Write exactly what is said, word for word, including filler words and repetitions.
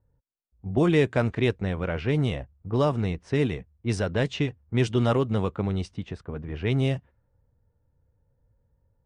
Более конкретное выражение, главные цели и задачи международного коммунистического движения